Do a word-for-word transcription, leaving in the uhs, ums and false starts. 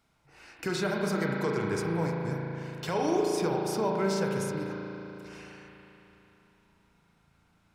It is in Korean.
교실 한 구석에 묶어두는데 성공했고요. 겨우 수업, 수업을 시작했습니다.